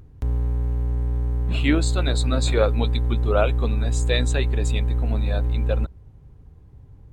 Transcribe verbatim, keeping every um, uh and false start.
Houston es una ciudad multicultural con una extensa y creciente comunidad internacional.